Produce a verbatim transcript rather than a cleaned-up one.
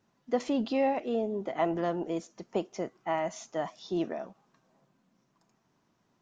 The figure in the emblem is depicted as the hero.